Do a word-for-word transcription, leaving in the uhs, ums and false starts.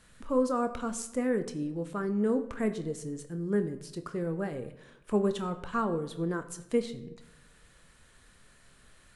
Suppose our posterity will find no prejudices and limits to clear away, for which our powers were not sufficient.